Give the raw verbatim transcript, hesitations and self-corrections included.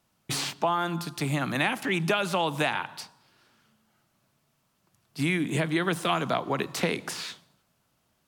respond to him. And after he does all that, do you have you ever thought about what it takes